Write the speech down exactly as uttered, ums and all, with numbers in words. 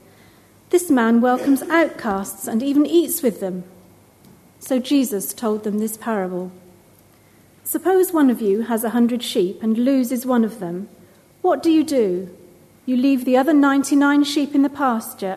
This man welcomes outcasts and even eats with them." So Jesus told them this parable. "Suppose one of you has a hundred sheep and loses one of them. What do you do? You leave the other ninety-nine sheep in the pasture